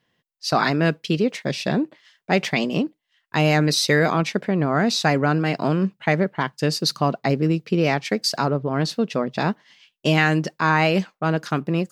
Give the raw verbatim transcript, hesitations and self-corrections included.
So I'm a pediatrician by training. I am a serial entrepreneur. So I run my own private practice. It's called Ivy League Pediatrics out of Lawrenceville, Georgia. And I run a company